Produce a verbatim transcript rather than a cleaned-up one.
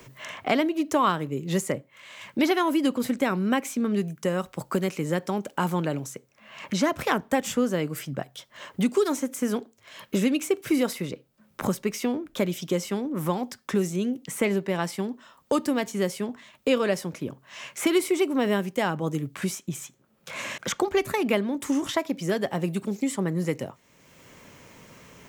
Elle a mis du temps à arriver, je sais. Mais j'avais envie de consulter un maximum d'auditeurs pour connaître les attentes avant de la lancer. J'ai appris un tas de choses avec vos feedbacks. Du coup, dans cette saison, je vais mixer plusieurs sujets. Prospection, qualification, vente, closing, sales opérations, automatisation et relations clients. C'est le sujet que vous m'avez invité à aborder le plus ici. Je compléterai également toujours chaque épisode avec du contenu sur ma newsletter.